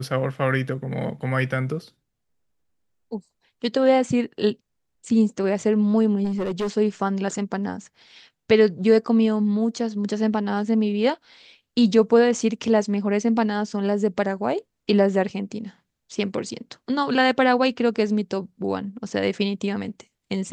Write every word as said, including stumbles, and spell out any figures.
sabor favorito como, como hay tantos? Uf, yo te voy a decir, l- sí, te voy a ser muy, muy sincera, yo soy fan de las empanadas, pero yo he comido muchas, muchas empanadas en mi vida y yo puedo decir que las mejores empanadas son las de Paraguay y las de Argentina, cien por ciento. No, la de Paraguay creo que es mi top one, o sea, definitivamente.